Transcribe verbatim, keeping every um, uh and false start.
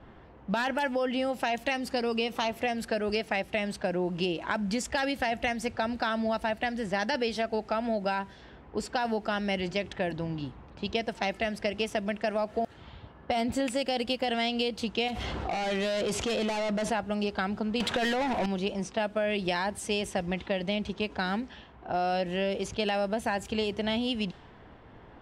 बार बार बोल रही हूँ फाइव टाइम्स करोगे, फाइव टाइम्स करोगे, फाइव टाइम्स करोगे। अब जिसका भी फाइव टाइम से कम काम हुआ, फाइव टाइम से ज़्यादा बेशक वो कम होगा, उसका वो काम मैं रिजेक्ट कर दूँगी। ठीक है, तो फाइव टाइम्स करके सबमिट करवाओ। को पेंसिल से करके करवाएंगे। ठीक है, और इसके अलावा बस आप लोग ये काम कंप्लीट कर लो और मुझे इंस्टा पर याद से सबमिट कर दें। ठीक है काम, और इसके अलावा बस आज के लिए इतना ही।